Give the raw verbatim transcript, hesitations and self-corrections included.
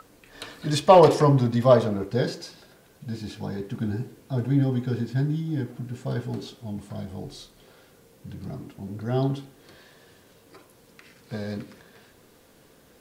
It is powered from the device under test. This is why I took an Arduino, because it's handy. I put the five volts on five volts, the ground on ground. And